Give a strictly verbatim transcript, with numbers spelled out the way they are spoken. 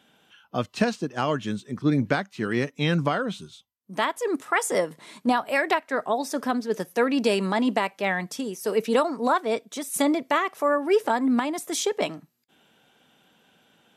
of tested allergens, including bacteria and viruses. That's impressive. Now, Air Doctor also comes with a thirty-day money-back guarantee, so if you don't love it, just send it back for a refund minus the shipping.